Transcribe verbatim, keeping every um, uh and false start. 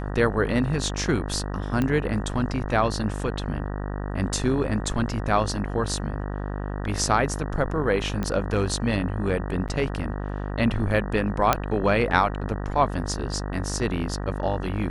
there were in his troops a hundred and twenty thousand footmen, and two and twenty thousand horsemen, besides the preparations of those men who had been taken, and who had been brought away out of the provinces and cities of all the youth.